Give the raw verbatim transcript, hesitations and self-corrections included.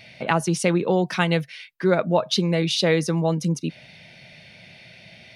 As you say, we all kind of grew up watching those shows and wanting to be